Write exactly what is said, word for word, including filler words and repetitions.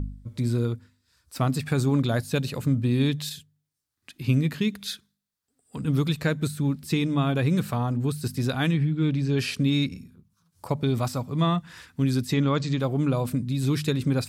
diese zwanzig Personen gleichzeitig auf dem Bild hingekriegt. Und in Wirklichkeit bist du zehnmal dahin gefahren, wusstest, diese eine Hügel, diese Schneekoppel, was auch immer, und diese zehn Leute, die da rumlaufen, die, so stelle ich mir das